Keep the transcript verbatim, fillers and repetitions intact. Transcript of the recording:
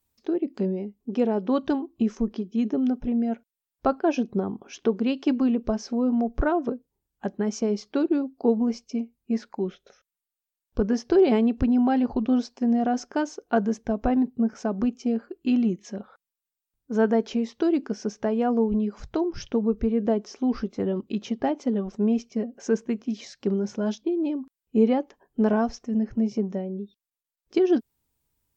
историками, Геродотом и Фукидидом, например, покажет нам, что греки были по-своему правы, относя историю к области искусств. Под историей они понимали художественный рассказ о достопамятных событиях и лицах. Задача историка состояла у них в том, чтобы передать слушателям и читателям вместе с эстетическим наслаждением и ряд нравственных назиданий. Те же